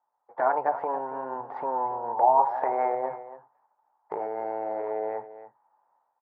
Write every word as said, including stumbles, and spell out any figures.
electrónica sin, sin voces, eh,